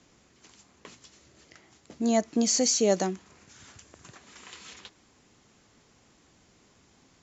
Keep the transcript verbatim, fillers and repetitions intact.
нет не соседа